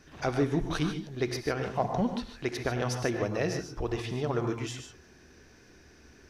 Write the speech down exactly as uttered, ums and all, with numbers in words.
Avez-vous pris en compte l'expérience taïwanaise pour définir le modus ?